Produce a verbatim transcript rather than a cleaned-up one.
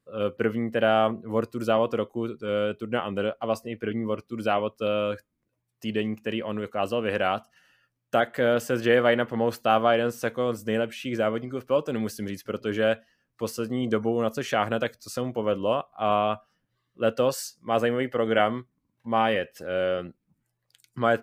první teda World Tour závod roku Tour Down Under a vlastně i první World Tour závod týdenní, který on dokázal vyhrát, tak se z Jay Vina pomalu stává jeden z, jako, z nejlepších závodníků v pelotonu, musím říct, protože poslední dobou na co šáhne, tak to se mu povedlo a letos má zajímavý program, má jet, uh, má jet